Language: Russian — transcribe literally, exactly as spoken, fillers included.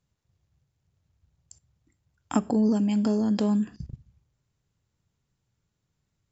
акула мегалодон